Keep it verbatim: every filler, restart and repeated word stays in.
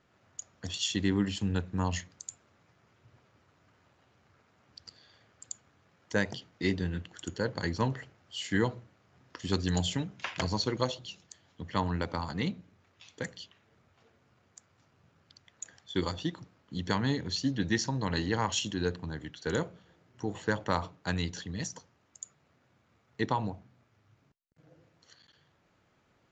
afficher l'évolution de notre marge. Tac, et de notre coût total, par exemple, sur plusieurs dimensions dans un seul graphique. Donc là, on l'a par année. Tac. Ce graphique, il permet aussi de descendre dans la hiérarchie de dates qu'on a vu tout à l'heure pour faire par année et trimestre et par mois.